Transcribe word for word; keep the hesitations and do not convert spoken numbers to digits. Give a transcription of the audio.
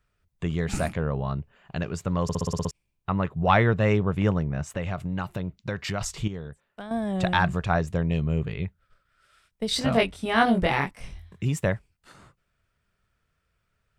the year Sekiro won, and it was the most. I'm like, why are they revealing this? They have nothing. They're just here Fun. to advertise their new movie. They should have so, had Keanu back. He's there.